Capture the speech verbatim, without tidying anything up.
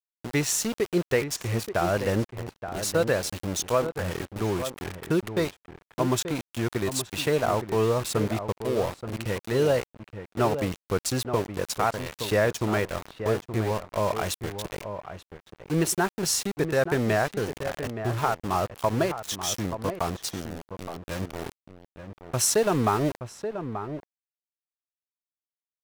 Hvis Sibbe en dag skal have startet landbrug, ja, så er det altså hendes drøm at have økologiske kødkvæg og måske styrke lidt specialafgrøder, som vi forbrugere vi kan have glæde af, når vi på et tidspunkt bliver trætte af cherrytomater, rødpeber og icebergsalat. I min snak med Sibbe, der bemærkede jeg, at hun har et meget pragmatisk syn på fremtiden på landbruget. Og selvom mange